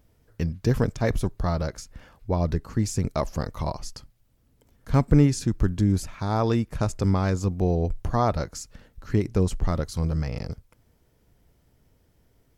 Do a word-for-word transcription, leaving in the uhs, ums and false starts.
in different types of products while decreasing upfront cost. Companies who produce highly customizable products create those products on demand.